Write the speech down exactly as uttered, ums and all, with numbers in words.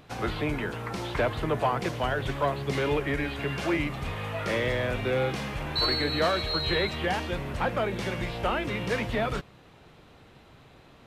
The senior steps in the pocket, fires across the middle. It is complete. And uh, pretty good yards for Jake Jackson. I thought he was going to be stymied. Then he gathered.